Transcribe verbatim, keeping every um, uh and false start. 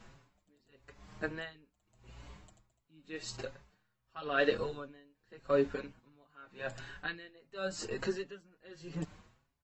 music, and then you just highlight it all and then click open and what have you. And then it does, because it doesn't, as you can